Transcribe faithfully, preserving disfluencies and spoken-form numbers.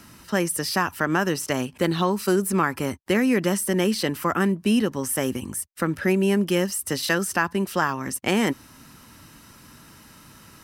place to shop for Mother's Day than Whole Foods Market. They're your destination for unbeatable savings, from premium gifts to show-stopping flowers and